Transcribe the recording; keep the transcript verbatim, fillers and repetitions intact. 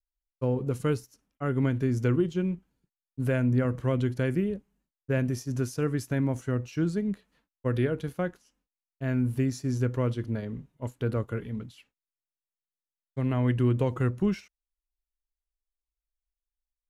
So the first argument is the region, then your project I D, then this is the service name of your choosing for the artifact, and this is the project name of the Docker image. So now we do a Docker push.